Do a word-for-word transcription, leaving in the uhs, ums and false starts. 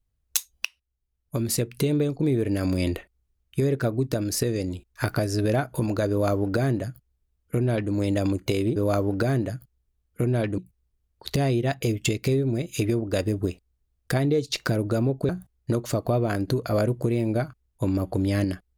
omu Septemba enkumi ibiri na mwenda, Yoweri Kaguta Museveni akazibira omugabe wa Buganda Ronald Mwenda Mutebi wa Buganda Ronald kutayira ebicweka ebimwe eby'obugabe bwe, kandi eki kikarugamu kwe n'okufa kw'abantu abarikurenga omu makumi ana.